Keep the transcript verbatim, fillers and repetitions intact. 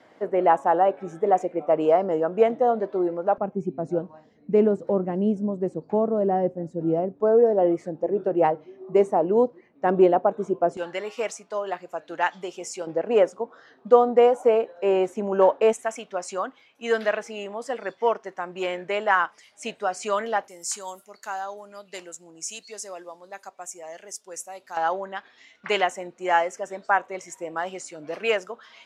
Desde la sala de crisis de la Secretaría de Medio Ambiente, donde tuvimos la participación de los organismos de socorro, de la Defensoría del Pueblo, de la Dirección Territorial de Salud, también la participación del Ejército, la Jefatura de Gestión de Riesgo, donde se eh, simuló esta situación y donde recibimos el reporte también de la situación, la atención por cada uno de los municipios, evaluamos la capacidad de respuesta de cada una de las entidades que hacen parte del sistema de gestión de riesgo